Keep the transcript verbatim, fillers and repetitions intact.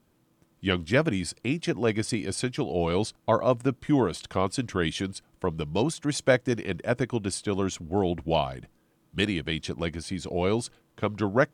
Youngevity's Ancient Legacy essential oils are of the purest concentrations from the most respected and ethical distillers worldwide. Many of Ancient Legacy's oils come direct